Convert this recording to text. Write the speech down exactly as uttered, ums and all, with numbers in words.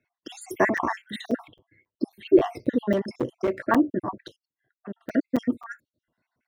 Dies ist eine Eigenschaft, die viele Experimente der Quantenoptik und Quantenentwicklung